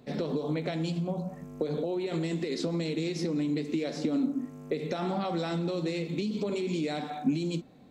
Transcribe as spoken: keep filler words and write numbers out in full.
estos dos mecanismos, pues obviamente eso merece una investigación. Estamos hablando de disponibilidad limitada.